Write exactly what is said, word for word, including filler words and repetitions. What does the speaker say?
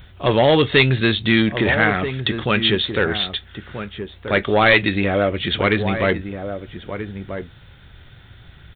Of all the things this dude could have to quench his thirst, like why does he have apple juice? Why doesn't he buy? Why doesn't he buy?